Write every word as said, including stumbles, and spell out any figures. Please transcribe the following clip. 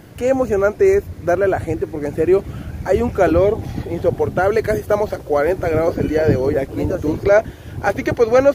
Qué emocionante es darle a la gente, porque en serio hay un calor insoportable, casi estamos a cuarenta grados el día de hoy aquí en Tuxtla. Así que pues bueno,